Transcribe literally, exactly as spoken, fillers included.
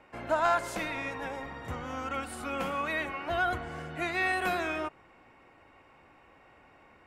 다시는 부를 수 있는 이름